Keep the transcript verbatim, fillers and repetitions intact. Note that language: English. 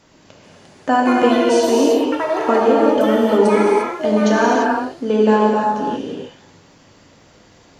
Tan Beng Swee, Pauline Dong Lu, and Jah Lelawati.